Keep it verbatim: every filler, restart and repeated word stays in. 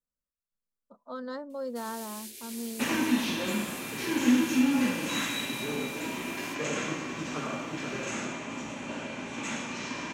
O no es muy dada a mí.